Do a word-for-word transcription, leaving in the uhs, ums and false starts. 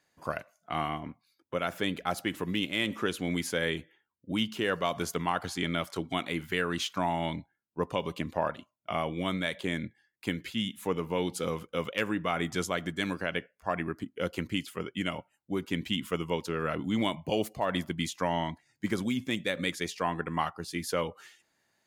Democrat. Um, but I think I speak for me and Chris when we say we care about this democracy enough to want a very strong Republican Party, uh, one that can compete for the votes of of everybody, just like the Democratic Party repeat, uh, competes for the, you know, would compete for the votes of everybody. We want both parties to be strong because we think that makes a stronger democracy. So